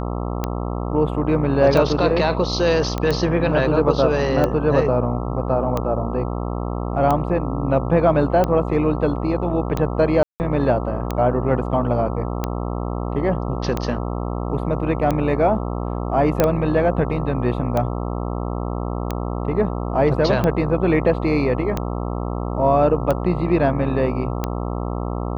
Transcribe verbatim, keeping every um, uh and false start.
Pro studio मिल जाएगा। अच्छा, उसका क्या कुछ स्पेसिफिकेशन रहेगा? मैं तुझे बता मैं तुझे बता रहा हूँ बता रहा हूँ बता रहा हूँ देख, आराम से नब्बे का मिलता है, थोड़ा सेल वोल चलती है तो वो पचहत्तर या में मिल जाता है कार्ड उठ का डिस्काउंट लगा के, ठीक है। अच्छा अच्छा, उसमें तुझे क्या मिलेगा, आई सेवन मिल जाएगा थर्टीन जनरेशन का, ठीक है। आई सेवन थर्टीन से तो लेटेस्ट यही है, ठीक है। और बत्तीस जी बी रैम मिल जाएगी,